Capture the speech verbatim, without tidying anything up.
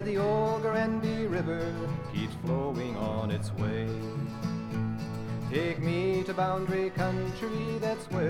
The old Granby River keeps flowing on its way. Take me to Boundary Country, that's where